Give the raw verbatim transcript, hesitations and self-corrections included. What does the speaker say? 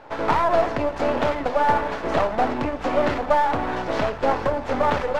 All there's beauty in the world, so much beauty in the world. So shake your booty, boys,